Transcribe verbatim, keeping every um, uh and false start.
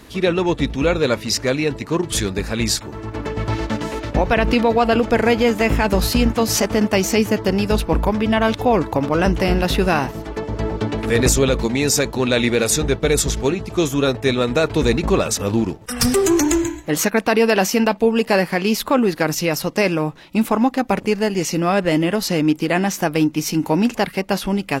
elegir al nuevo titular de la Fiscalía Anticorrupción de Jalisco. Operativo Guadalupe Reyes deja doscientos setenta y seis detenidos por combinar alcohol con volante en la ciudad. Venezuela comienza con la liberación de presos políticos durante el mandato de Nicolás Maduro. El secretario de la Hacienda Pública de Jalisco, Luis García Sotelo, informó que a partir del diecinueve de enero se emitirán hasta veinticinco mil tarjetas únicas